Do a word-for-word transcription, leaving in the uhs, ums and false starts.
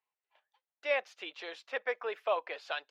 Dance teachers typically focus on